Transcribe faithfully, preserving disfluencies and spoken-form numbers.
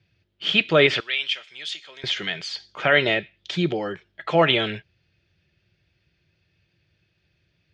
He plays a range of musical instruments: clarinet, keyboard, accordion.